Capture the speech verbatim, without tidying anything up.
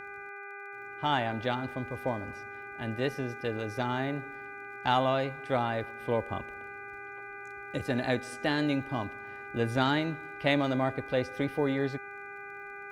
Hi, I'm John from Performance, and this is the Lezyne Alloy Drive Floor Pump. It's an outstanding pump. Lezyne came on the marketplace three, four years ago.